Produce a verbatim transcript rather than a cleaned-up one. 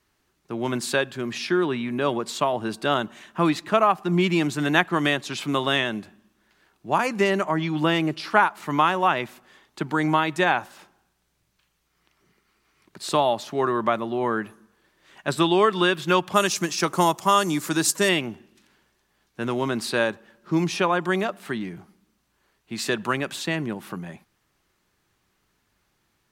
The woman said to him, "Surely you know what Saul has done, how he's cut off the mediums and the necromancers from the land. Why then are you laying a trap for my life to bring my death?" But Saul swore to her by the Lord, "As the Lord lives, no punishment shall come upon you for this thing." Then the woman said, "Whom shall I bring up for you?" He said, "Bring up Samuel for me."